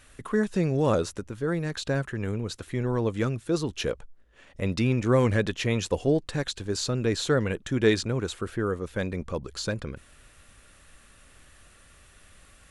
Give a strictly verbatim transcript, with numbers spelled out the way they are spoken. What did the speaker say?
The queer thing was that the very next afternoon was the funeral of young Fizzlechip, and Dean Drone had to change the whole text of his Sunday sermon at two days' notice for fear of offending public sentiment.